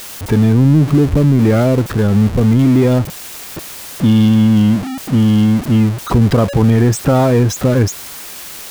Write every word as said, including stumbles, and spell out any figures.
tener un núcleo familiar, crear mi familia y, y, y contraponer esta, esta, esta